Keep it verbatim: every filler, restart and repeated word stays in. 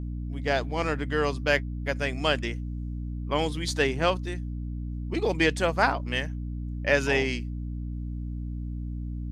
We got one of the girls back, I think, Monday. As long as we stay healthy, we're going to be a tough out, man. As a